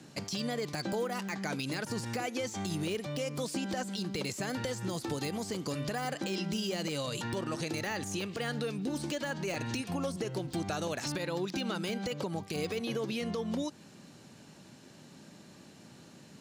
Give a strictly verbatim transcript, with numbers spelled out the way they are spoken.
China de Tacora a caminar sus calles y ver qué cositas interesantes nos podemos encontrar el día de hoy. Por lo general siempre ando en búsqueda de artículos de computadoras, pero últimamente como que he venido viendo mucho